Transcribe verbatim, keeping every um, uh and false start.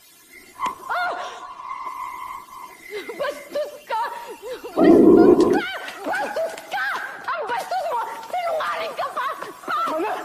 Bastos ka! Bastos ka! Bastos ka! Ang bastos mo! Sinungaling ka pa! Pa!